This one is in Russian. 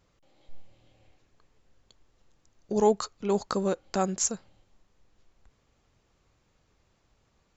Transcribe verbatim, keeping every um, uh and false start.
урок легкого танца